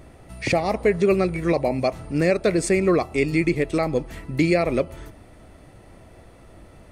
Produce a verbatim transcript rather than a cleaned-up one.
sharp എഡ്ജുകൾ നൽകിയിട്ടുള്ള bumper, നേർത്ത ഡിസൈനിലുള്ള L E D ഹെഡ്ലാമ്പും D R എല്ലും